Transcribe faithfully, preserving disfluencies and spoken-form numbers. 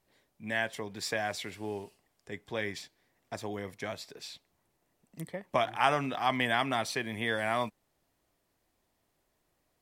natural disasters will take place as a way of justice. Okay. But I don't, I mean, I'm not sitting here and I don't